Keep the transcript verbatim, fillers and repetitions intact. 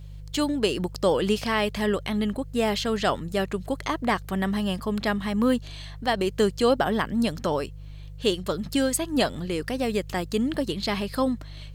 Trung bị buộc tội ly khai theo luật an ninh quốc gia sâu rộng do Trung Quốc áp đặt vào năm hai nghìn không trăm hai mươi và bị từ chối bảo lãnh nhận tội. Hiện vẫn chưa xác nhận liệu các giao dịch tài chính có diễn ra hay không.